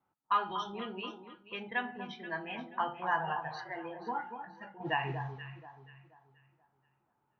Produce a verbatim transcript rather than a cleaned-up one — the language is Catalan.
El dos mil vuit entra en funcionament el Pla de la tercera llengua en secundària.